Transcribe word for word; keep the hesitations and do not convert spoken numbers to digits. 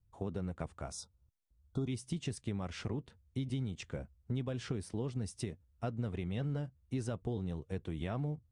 хода на Кавказ. Туристический маршрут единичка небольшой сложности одновременно и заполнил эту яму